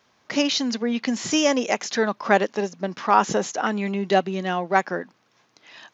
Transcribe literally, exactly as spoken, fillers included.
locations where you can see any external credit that has been processed on your new W and L record.